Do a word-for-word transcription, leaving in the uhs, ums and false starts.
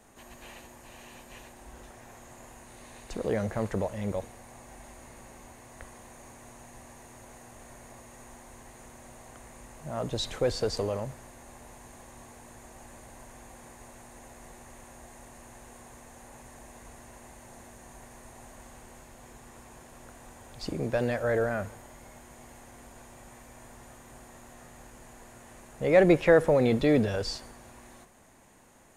It's a really uncomfortable angle. I'll just twist this a little. So you can bend that right around. Now you got to be careful when you do this.